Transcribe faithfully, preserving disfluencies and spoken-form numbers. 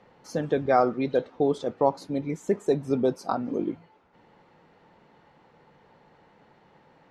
Center Gallery that hosts approximately six exhibits annually.